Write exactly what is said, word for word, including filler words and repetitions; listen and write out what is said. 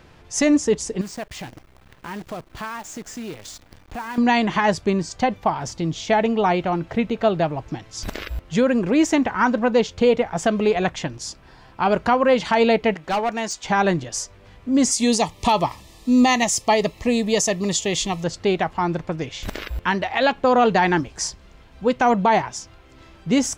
Since its inception and for past six years, Prime nine has been steadfast in shedding light on critical developments. During recent Andhra Pradesh State Assembly elections, our coverage highlighted governance challenges, misuse of power, menace by the previous administration of the state of Andhra Pradesh, and electoral dynamics. Without bias, this